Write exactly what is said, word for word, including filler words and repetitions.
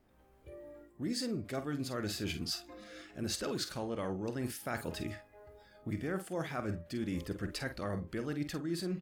Reason governs our decisions, and the Stoics call it our ruling faculty. We therefore have a duty to protect our ability to reason